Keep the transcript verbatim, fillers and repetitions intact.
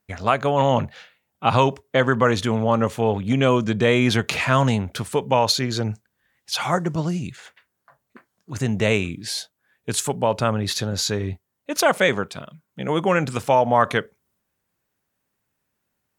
Yeah, a lot going on. I hope everybody's doing wonderful. You know, the days are counting to football season. It's hard to believe. Within days, it's football time in East Tennessee. It's our favorite time. You know, we're going into the fall market.